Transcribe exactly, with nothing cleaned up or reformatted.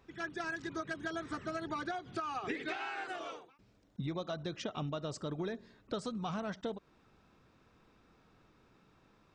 पिकांच्या आरोग्य धोक्यात घालून सत्ताधारी भाजपचा युवक अध्यक्ष अंबादास करगुळे तसंच महाराष्ट्र